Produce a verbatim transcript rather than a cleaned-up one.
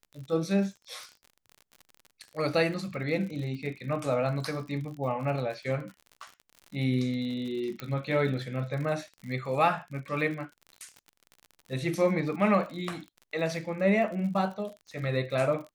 Entonces, bueno, estaba yendo súper bien y le dije que no, pues la verdad no tengo tiempo para una relación y pues no quiero ilusionarte más. Y me dijo, va, no hay problema. Y así fue mis... Bueno, y en la secundaria un vato se me declaró.